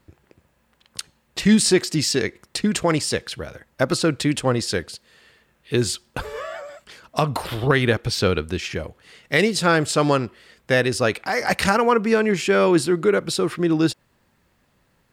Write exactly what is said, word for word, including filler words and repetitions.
two sixty-six, two twenty-six rather. Episode two twenty-six is a great episode of this show. Anytime someone that is like, I, I kind of want to be on your show, is there a good episode for me to listen